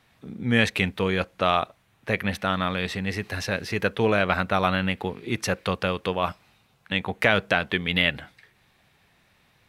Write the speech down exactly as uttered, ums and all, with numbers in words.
myöskin tuijottaa teknistä analyysiä, niin sittenhän se, siitä tulee vähän tällainen niin kuin itse toteutuva niin kuin käyttäytyminen.